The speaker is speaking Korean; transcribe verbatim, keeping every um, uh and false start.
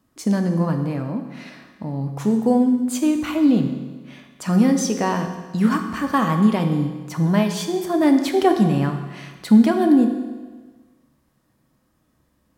지나는 것 같네요. 어, 구공칠팔 님, 정현 씨가 유학파가 아니라니 정말 신선한 충격이네요. 존경합니다.